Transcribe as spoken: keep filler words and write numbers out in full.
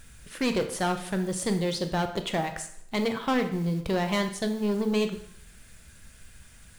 freed itself from the cinders about the tracks, and it hardened into a handsome, newly made